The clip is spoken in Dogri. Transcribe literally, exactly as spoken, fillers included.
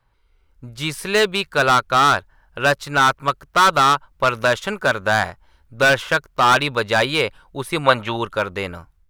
जिसलै बी कलाकार रचनात्मकता दा प्रदर्शन करदा ऐ, दर्शक ताड़ी बजाइयै उस्सी मंजूर करदे न।